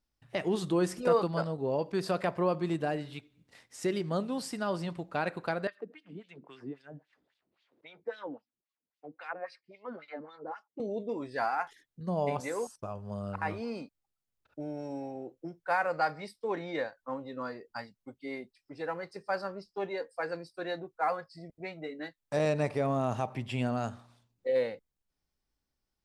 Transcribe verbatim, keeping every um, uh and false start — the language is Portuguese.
É, os dois que E tá outra, tomando golpe, só que a probabilidade de. Se ele manda um sinalzinho pro cara, que o cara deve ter pedido, inclusive, né? então, o cara acho que, mano, ia mandar tudo já, entendeu? Nossa, mano. Aí, o, o cara da vistoria, onde nós. Porque, tipo, geralmente você faz uma vistoria, faz a vistoria do carro antes de vender, né? É, né? Que é uma rapidinha lá. É.